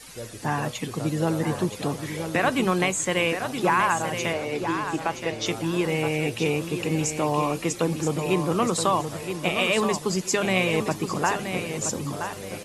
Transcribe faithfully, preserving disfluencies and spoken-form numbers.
cerco di risolvere tutto, però di non essere chiara, cioè di, di far percepire che, che, che mi sto che sto implodendo, non lo so, è, è un'esposizione particolare, insomma.